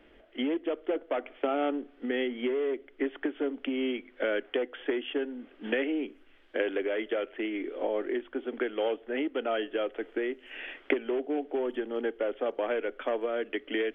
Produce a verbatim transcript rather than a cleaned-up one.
ये जब तक पाकिस्तान में ये इस किस्म की टैक्सेशन नहीं लगाई जाती और इस किस्म के लॉज नहीं बनाए जा सकते कि लोगों को जिन्होंने पैसा बाहर रखा हुआ है डिक्लेयर